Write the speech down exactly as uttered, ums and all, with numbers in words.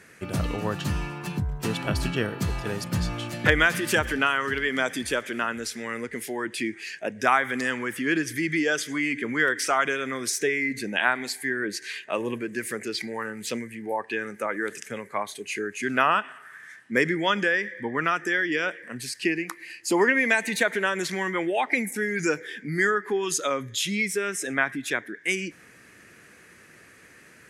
Origin. Here's Pastor Jared with today's message. Hey, Matthew chapter nine. We're going to be in Matthew chapter nine this morning. Looking forward to uh, diving in with you. It is V B S week, and we are excited. I know the stage and the atmosphere is a little bit different this morning. Some of you walked in and thought you're at the Pentecostal church. You're not. Maybe one day, but we're not there yet. I'm just kidding. So we're going to be in Matthew chapter nine this morning. We've been walking through the miracles of Jesus in Matthew chapter eight.